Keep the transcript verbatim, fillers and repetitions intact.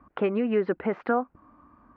Can you use a pistol?